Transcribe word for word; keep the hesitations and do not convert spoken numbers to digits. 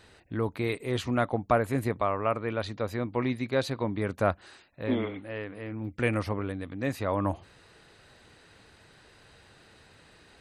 lo que es una comparecencia para hablar de la situación política se convierta en, mm. en, en un pleno sobre la independencia, ¿o no?